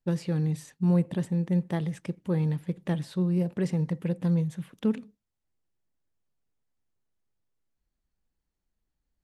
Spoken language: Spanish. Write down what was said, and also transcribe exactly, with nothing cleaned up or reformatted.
situaciones muy trascendentales que pueden afectar su vida presente, pero también su futuro.